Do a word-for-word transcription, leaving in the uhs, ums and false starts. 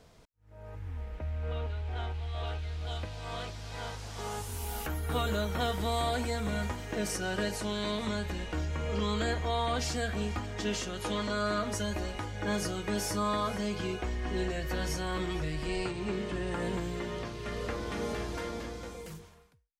حالا هوای من پسر تو اومده، رونه عاشقی چشاتو نم زده، نزا به سادگی دلت ازم بگیره.